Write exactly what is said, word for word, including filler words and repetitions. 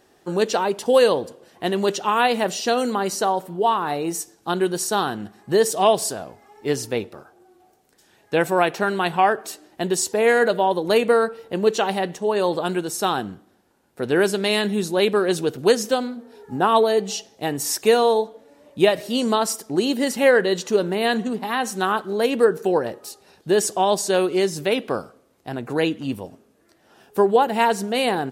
in which I toiled, and in which I have shown myself wise under the sun. This also is vapor. Therefore I turned my heart and despaired of all the labor in which I had toiled under the sun. For there is a man whose labor is with wisdom, knowledge, and skill, yet he must leave his heritage to a man who has not labored for it. This also is vapor and a great evil. For what has man